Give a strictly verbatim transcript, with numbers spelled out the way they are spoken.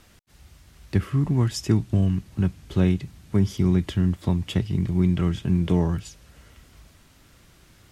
The food was still warm on a plate when he returned from checking the windows and doors.